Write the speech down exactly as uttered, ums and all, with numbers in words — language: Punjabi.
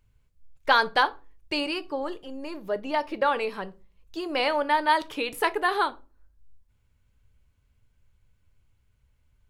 ਕਾਂਤਾ, ਤੇਰੇ ਕੋਲ ਇੰਨੇ ਵਧੀਆ ਖਿਡੌਣੇ ਹਨ। ਕੀ ਮੈਂ ਉਹਨਾਂ ਨਾਲ ਖੇਡ ਸਕਦਾ ਹਾਂ?